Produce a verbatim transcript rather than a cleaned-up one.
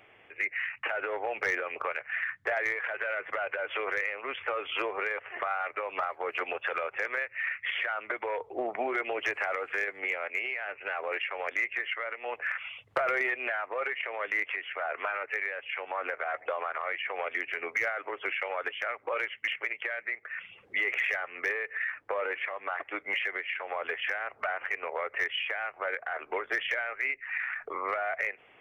تداوم پیدا میکنه. دریای خزر از بعد از ظهر امروز تا ظهر فردا مواج و متلاطمه. شنبه با عبور موج تراز میانی از نوار شمالی کشورمون برای نوار شمالی کشور مناطقی از شمال غرب، دامنه‌های شمالی و جنوبی البرز و شمال شرق بارش پیش بینی کردیم. یک شنبه بارش ها محدود میشه به شمال شرق، برخی نقاط شرق و البرز شرقی و